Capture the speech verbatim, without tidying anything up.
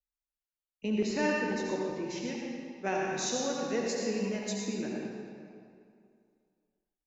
Yn de saterdeiteskompetysje waarden in soad wedstriden net spile.